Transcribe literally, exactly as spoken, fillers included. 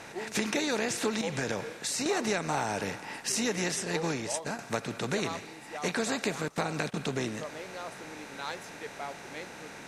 Finché io resto libero sia di amare sia di essere egoista, va tutto bene. E cos'è che fa andare tutto bene?